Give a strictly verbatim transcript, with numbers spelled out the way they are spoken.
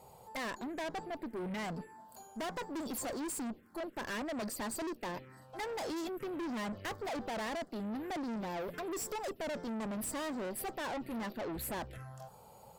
Ah, ang dapat matutunan. Dapat ding isaisip kung paano magsasalita nang naiintindihan at naipararating ng malinaw ang gustong iparating na mensahe sa taong kinakausap.